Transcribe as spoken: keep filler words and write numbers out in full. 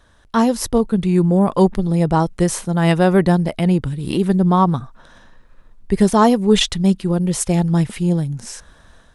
I have spoken to you more openly about this than I have ever done to anybody, even to Mama, because I have wished to make you understand my feelings.